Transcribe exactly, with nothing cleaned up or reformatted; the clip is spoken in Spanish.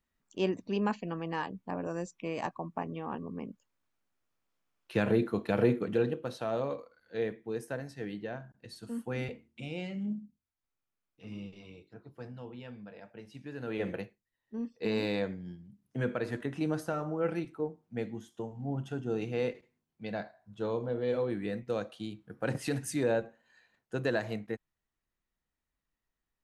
Y el clima fenomenal, la verdad es que acompañó al momento. Qué rico, qué rico. Yo el año pasado eh, pude estar en Sevilla. Eso Ujú. fue en, eh, creo que fue en noviembre, a principios de noviembre. Ujú. Eh, y me pareció que el clima estaba muy rico, me gustó mucho. Yo dije, mira, yo me veo viviendo aquí. Me pareció una ciudad donde la gente